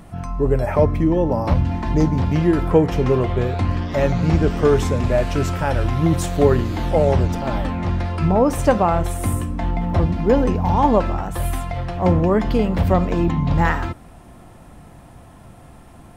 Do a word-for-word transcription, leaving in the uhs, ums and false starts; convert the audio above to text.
We're going to help you along, maybe be your coach a little bit, and be the person that just kind of roots for you all the time. Most of us, or really all of us, are working from a map.